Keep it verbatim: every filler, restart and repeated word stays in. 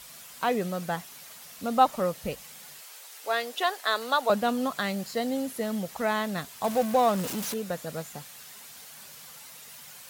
awe meba meba korope wantwan amma bodam no ankyerɛ ne nsɛm mu koraa na ɔbobɔɔ no itiri basabasa